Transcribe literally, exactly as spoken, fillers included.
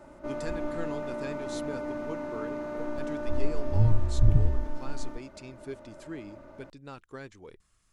Lieutenant Colonel Nathaniel Smith of Woodbury entered the Yale Law School in the class of eighteen fifty-three, but did not graduate.